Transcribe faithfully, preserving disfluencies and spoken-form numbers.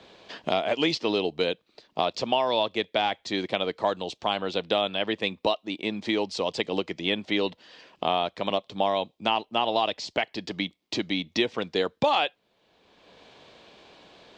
uh, at least a little bit. Uh, tomorrow I'll get back to the kind of the Cardinals primers. I've done everything but the infield, so I'll take a look at the infield uh, coming up tomorrow. Not not a lot expected to be to be different there, but